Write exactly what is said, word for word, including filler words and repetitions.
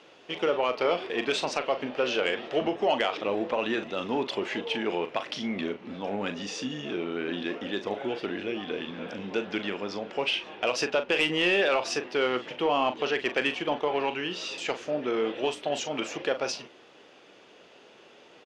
mille collaborateurs et deux cent cinquante mille places gérées, pour beaucoup hangars. Alors vous parliez d'un autre futur parking non loin d'ici, euh, il, est, il est en cours celui-là, il a une, une date de livraison proche. Alors c'est à Périgné, alors c'est euh, plutôt un projet qui est à l'étude encore aujourd'hui, sur fond de grosses tensions de sous-capacité.